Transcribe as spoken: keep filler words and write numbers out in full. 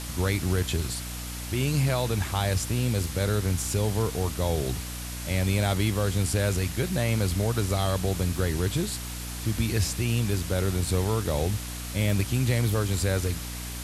great riches. Being held in high esteem is better than silver or gold. And the N I V version says, a good name is more desirable than great riches. To be esteemed is better than silver or gold. And the King James version says, a